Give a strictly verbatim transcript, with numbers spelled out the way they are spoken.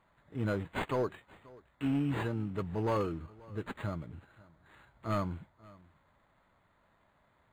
you know, start easing the blow that's coming. Um,